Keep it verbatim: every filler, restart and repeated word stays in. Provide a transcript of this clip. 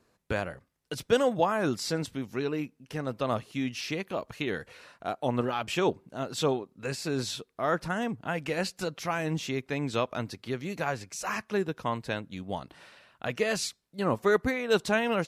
better. It's been a while since we've really kind of done a huge shake-up here uh, on the Rab Show. Uh, so this is our time, I guess, to try and shake things up and to give you guys exactly the content you want. I guess, you know, for a period of time, there's